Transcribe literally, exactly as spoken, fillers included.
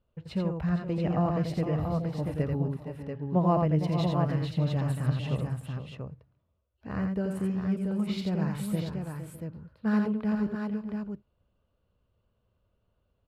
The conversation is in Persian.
چه و پنبه آغشته به خون خفته بود، مقابل چشمانش مجسم شد. به اندازه یه مشت بسته بود. معلوم نبود معلوم نبود